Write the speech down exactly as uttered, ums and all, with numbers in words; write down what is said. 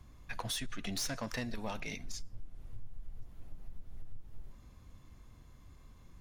a conçu plus d'une cinquantaine de wargames.